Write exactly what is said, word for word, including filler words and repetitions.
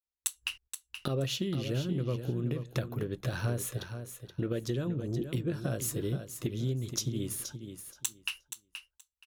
Abashaija nibakunda ebitakuri bitahaasire nibagira ngu ebihaasire tibyine kiriisa.